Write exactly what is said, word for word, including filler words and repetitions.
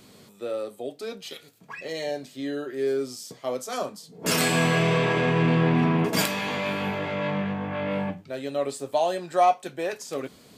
the voltage, and here is how it sounds. Now you'll notice the volume dropped a bit, so to